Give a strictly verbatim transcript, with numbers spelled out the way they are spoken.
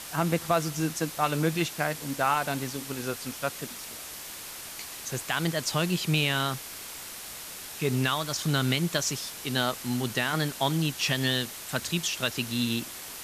haben wir quasi diese zentrale Möglichkeit, um da dann die Synchronisation stattfinden zu lassen. Das heißt, damit erzeuge ich mir genau das Fundament, das ich in einer modernen Omnichannel-Vertriebsstrategie